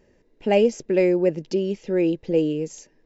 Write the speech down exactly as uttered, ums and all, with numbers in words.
Place blue with D three, please.